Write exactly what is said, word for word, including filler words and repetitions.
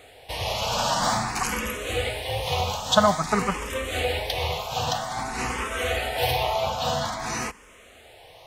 चलो ऊपर चल ऊपर।